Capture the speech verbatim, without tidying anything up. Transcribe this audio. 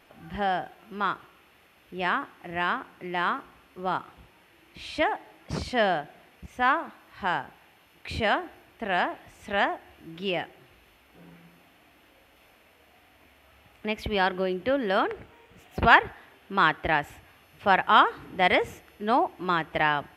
भ म या रा ला व श श स ह क्ष त्र स्र ज्ञ. Next we are going to learn swar matras. For a there is no matra.